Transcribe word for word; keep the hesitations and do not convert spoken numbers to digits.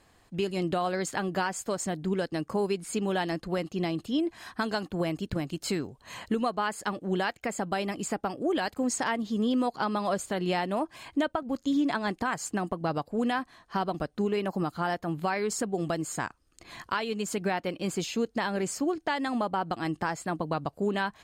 Billion dollars ang gastos na dulot ng COVID simula ng twenty nineteen hanggang twenty twenty-two. Lumabas ang ulat kasabay ng isa pang ulat kung saan hinimok ang mga Australiano na pagbutihin ang antas ng pagbabakuna habang patuloy na kumakalat ang virus sa buong bansa. Ayon din sa Grattan Institute na ang resulta ng mababang antas ng pagbabakuna